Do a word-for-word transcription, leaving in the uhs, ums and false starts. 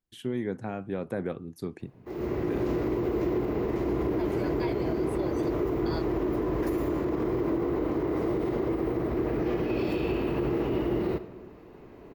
说一个他比较代表的作品。对。他比较代表的作品啊。